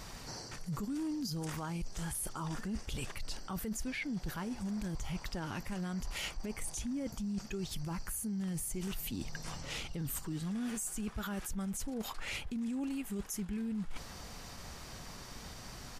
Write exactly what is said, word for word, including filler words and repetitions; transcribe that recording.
Grün, soweit das Auge blickt. Auf inzwischen dreihundert Hektar Ackerland wächst hier die durchwachsene Silphie. Im Frühsommer ist sie bereits mannshoch. Im Juli wird sie blühen.